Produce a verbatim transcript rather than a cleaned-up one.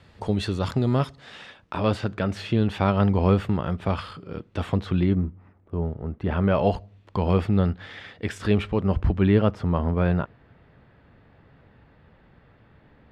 komische Sachen gemacht, aber es hat ganz vielen Fahrern geholfen, einfach äh, davon zu leben. So, und die haben ja auch geholfen, dann Extremsport noch populärer zu machen, weil ein